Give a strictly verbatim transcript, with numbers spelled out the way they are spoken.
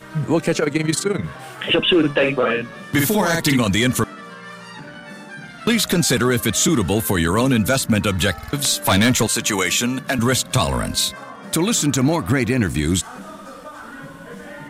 We'll catch up again with you soon. Catch up soon. Thank you, Brian. Before acting on the information, please consider if it's suitable for your own investment objectives, financial situation, and risk tolerance. To listen to more great interviews,